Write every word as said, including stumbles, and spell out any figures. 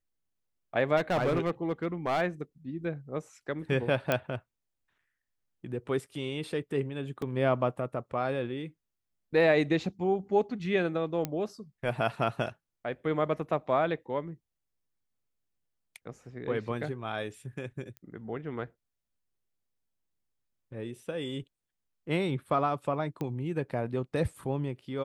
Aí vai acabando, Mas... vai colocando mais da comida. Nossa, fica muito bom. E depois que enche, aí termina de comer a batata palha ali. É, aí deixa pro, pro outro dia, né? No, no almoço. Aí põe mais batata palha, come. Nossa, Pô, aí é bom fica. demais. É bom demais. É isso aí. Hein, falar, falar em comida, cara, deu até fome aqui, ó.